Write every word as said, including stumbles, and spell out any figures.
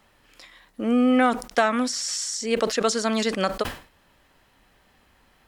No, tam je potřeba se zaměřit na to,